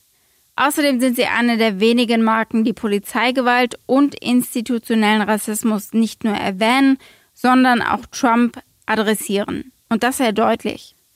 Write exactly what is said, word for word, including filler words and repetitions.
Außerdem sind sie eine der wenigen Marken, die Polizeigewalt und institutionellen Rassismus nicht nur erwähnen, sondern auch Trump adressieren. Und das sehr deutlich.